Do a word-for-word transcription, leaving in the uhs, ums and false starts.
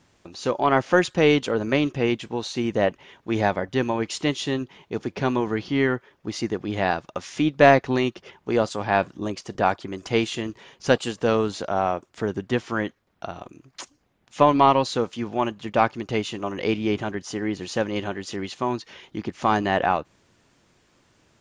So on our first page, or the main page, we'll see that we have our demo extension. If we come over here, we see that we have a feedback link. We also have links to documentation, such as those uh, for the different um, phone models. So if you wanted your documentation on an eighty-eight hundred series or seventy-eight hundred series phones, you could find that out.